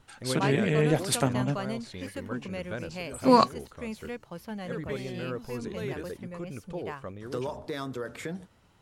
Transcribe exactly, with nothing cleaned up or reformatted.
それ訳したのね。필수품 구매를 위해 시스 스프링스를 벗어나는 것이 수용된다고 설명했습니다. The lockdown direction